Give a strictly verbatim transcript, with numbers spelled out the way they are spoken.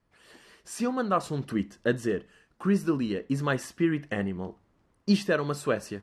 Se eu mandasse um tweet a dizer Chris D'Elia is my spirit animal, isto era uma Suécia.